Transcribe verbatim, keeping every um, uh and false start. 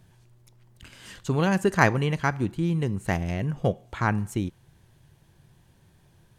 สมมุติว่าซื้อขายวันนี้นะครับอยู่ที่ หนึ่งแสนหกพันสี่